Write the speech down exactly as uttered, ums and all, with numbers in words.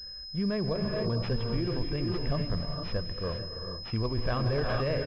"You may wait when such beautiful things come from it," said the girl. "See what we found there today."